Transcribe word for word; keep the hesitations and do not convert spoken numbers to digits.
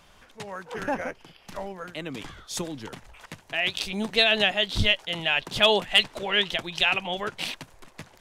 Enemy soldier. Hey, can you get on the headset and uh, tell headquarters that we got him over?